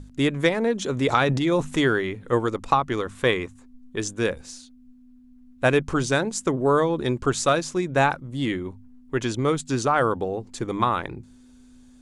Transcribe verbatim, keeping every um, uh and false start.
The advantage of the ideal theory over the popular faith is this, that it presents the world in precisely that view which is most desirable to the mind.